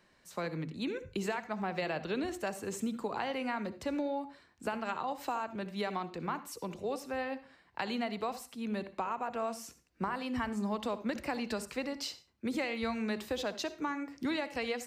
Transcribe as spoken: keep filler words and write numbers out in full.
Folge mit ihm. Ich sag nochmal, wer da drin ist. Das ist Nico Aldinger mit Timo, Sandra Auffahrt mit Viamont de Matz und Roswell, Alina Dibowski mit Barbados, Marlin Hansen-Hottop mit Kalitos Quidditch, Michael Jung mit Fischer Chipmunk, Julia Krajewski